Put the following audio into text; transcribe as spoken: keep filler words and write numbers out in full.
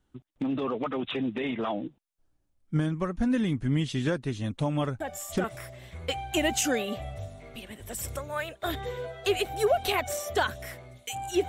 문도로 와도 첸데이 라운 멤버 팬들링 비미 시자 대신 통말 got stuck in a tree. Wait a minute, that's the line. Uh, if, if you were cat stuck, you